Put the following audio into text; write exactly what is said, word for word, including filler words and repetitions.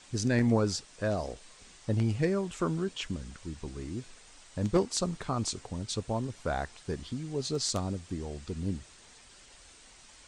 His name was El, and he hailed from Richmond, we believe, and built some consequence upon the fact that he was a son of the Old Dominion.